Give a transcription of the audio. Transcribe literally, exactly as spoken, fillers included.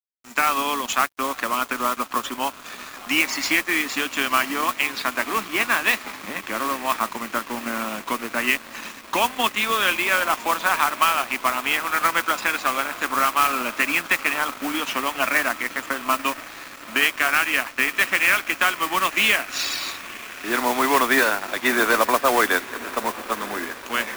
los actos que van a tener los próximos diecisiete y dieciocho de mayo en Santa Cruz y en Adeje, ¿eh? que ahora lo vamos a comentar con, uh, con detalle, con motivo del Día de las Fuerzas Armadas. Y para mí es un enorme placer saludar en este programa al Teniente General Julio Solón Herrera, que es jefe del mando de Canarias. Teniente General, ¿qué tal? Muy buenos días. Guillermo, muy buenos días. Aquí desde la Plaza Boiler, estamos escuchando muy bien. Pues